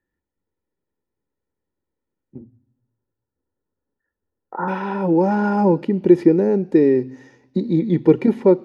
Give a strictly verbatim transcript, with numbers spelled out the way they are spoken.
Ah, guau, qué impresionante. ¿Y y y por qué fue